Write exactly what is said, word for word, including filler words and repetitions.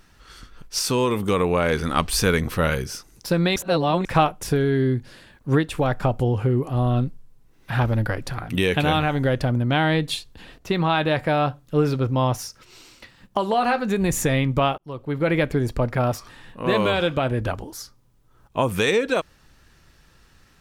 Sort of got away as an upsetting phrase. So means they'll only cut to rich white couple who aren't having a great time. Yeah, okay. And aren't having a great time in the marriage. Tim Heidecker, Elizabeth Moss. A lot happens in this scene, but look, we've got to get through this podcast. They're oh. murdered by their doubles. Oh, they're doubles?